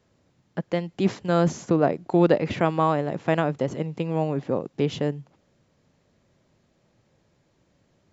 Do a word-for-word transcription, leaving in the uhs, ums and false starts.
attentive nurse to like go the extra mile and like find out if there's anything wrong with your patient